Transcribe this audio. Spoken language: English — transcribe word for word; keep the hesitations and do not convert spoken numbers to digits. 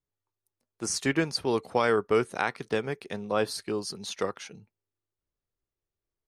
The students will acquire both academic and life skills instruction.